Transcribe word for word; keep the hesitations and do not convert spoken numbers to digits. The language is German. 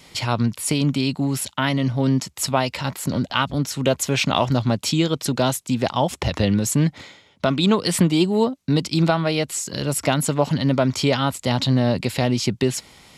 Ich habe zehn Degus, einen Hund, zwei Katzen und ab und zu dazwischen auch nochmal Tiere zu Gast, die wir aufpäppeln müssen. Bambino ist ein Degu. Mit ihm waren wir jetzt das ganze Wochenende beim Tierarzt. Der hatte eine gefährliche Biss.